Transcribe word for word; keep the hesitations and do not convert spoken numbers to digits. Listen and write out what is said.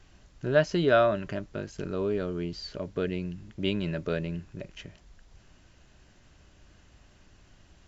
The lesser you are on campus, the lower your risk of burning, being in a burning lecture.